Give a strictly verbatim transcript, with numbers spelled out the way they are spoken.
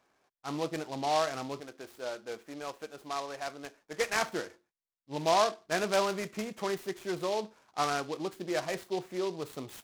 I'm looking at Lamar, and I'm looking at this uh, the female fitness model they have in there. They're getting after it. Lamar, N F L M V P, twenty-six years old, on a, what looks to be a high school field with some